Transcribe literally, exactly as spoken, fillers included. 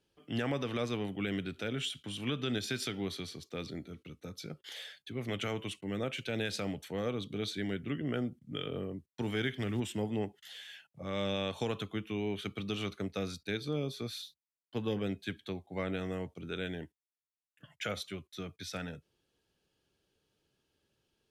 Няма да вляза в големи детайли, ще се позволя да не се съглася с тази интерпретация. Ти в началото спомена, че тя не е само твоя, разбира се, има и други. Мен а, проверих, нали, основно а, хората, които се придържат към тази теза с подобен тип тълкования на определени части от а, писанията.